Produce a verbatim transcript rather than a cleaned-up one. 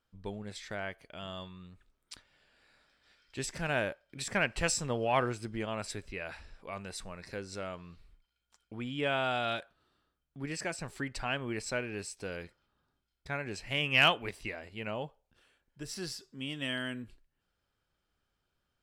bonus track. Um, just kind of just kind of testing the waters, to be honest with you, on this one, because um, we uh, we just got some free time and we decided just to kind of just hang out with you. You know, this is me and Aaron